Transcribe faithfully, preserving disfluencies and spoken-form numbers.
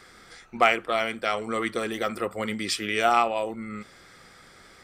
va a ir probablemente a un lobito de licántropo en invisibilidad o a un